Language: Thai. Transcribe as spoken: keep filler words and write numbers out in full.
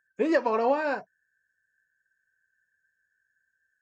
เฮ้ยอย่าบอกนะว่า